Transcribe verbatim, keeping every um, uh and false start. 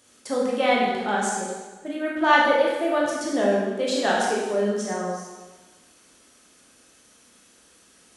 told again to ask it, but he replied that if they wanted to know, they should ask it for themselves.